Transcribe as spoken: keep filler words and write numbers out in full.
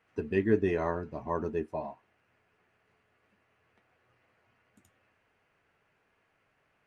The bigger they are, the harder they fall.